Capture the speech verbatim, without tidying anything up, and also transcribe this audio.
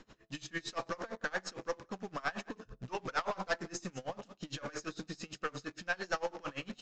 destruir sua própria carta, seu próprio campo mágico, dobrar o ataque desse monstro, que já vai ser o suficiente para você finalizar o oponente.